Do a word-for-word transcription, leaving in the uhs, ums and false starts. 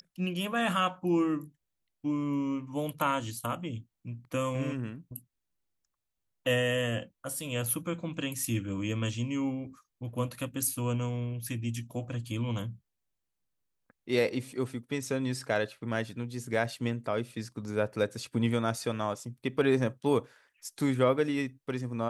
que ninguém vai errar por, por vontade, sabe? Então, Uhum. é, assim, é super compreensível. E imagine o, o quanto que a pessoa não se dedicou para aquilo, né? E, é, e f- eu fico pensando nisso, cara. Tipo, imagina o desgaste mental e físico dos atletas, tipo, nível nacional, assim. Porque, por exemplo, pô, se tu joga ali, por exemplo,